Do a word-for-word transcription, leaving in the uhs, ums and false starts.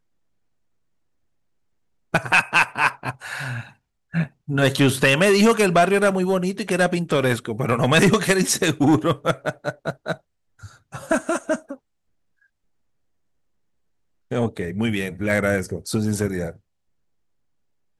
No es que usted me dijo que el barrio era muy bonito y que era pintoresco, pero no me dijo que era inseguro. Ok, muy bien, le agradezco su sinceridad.